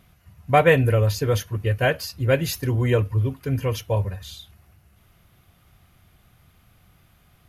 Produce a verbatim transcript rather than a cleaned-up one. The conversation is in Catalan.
Va vendre les seves propietats i va distribuir el producte entre els pobres.